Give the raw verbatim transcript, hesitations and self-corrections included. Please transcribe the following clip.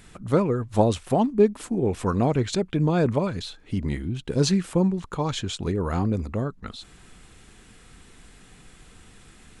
Veller was one big fool for not accepting my advice, he mused as he fumbled cautiously around in the darkness.